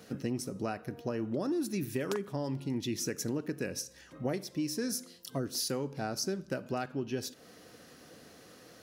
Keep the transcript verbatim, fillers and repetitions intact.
things that black could play. One is the very calm king g six, and look at this. White's pieces are so passive that black will just